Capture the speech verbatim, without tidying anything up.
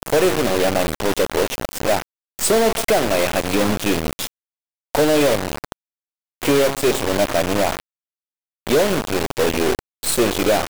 ホレフの山に到着をしますが、その期間がやはりよんじゅうにち。このように旧約聖書の中にはよんじゅうという数字が